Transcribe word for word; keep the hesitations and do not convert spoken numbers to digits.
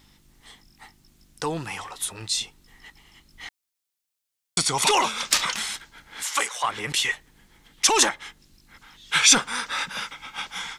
都没有了踪迹。责罚够了，废话连篇，出去。是。